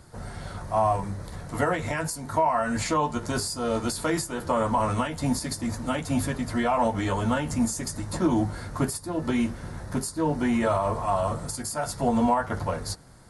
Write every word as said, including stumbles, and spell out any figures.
Um, a very handsome car, and it showed that this uh, this facelift on a, on a nineteen fifty-three automobile in nineteen sixty-two could still be could still be uh, uh, successful in the marketplace.